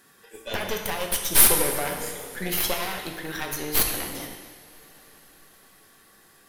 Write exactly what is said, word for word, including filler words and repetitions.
Pas de tête qui fait le vôtre, plus fière et plus radieuse que la mienne.